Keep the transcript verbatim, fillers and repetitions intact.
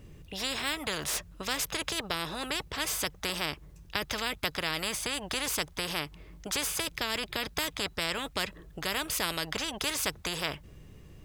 ये हैंडल्स वस्त्र की बाहों में फंस सकते हैं अथवा टकराने से गिर सकते हैं, जिससे कार्यकर्ता के पैरों पर गर्म सामग्री गिर सकती है।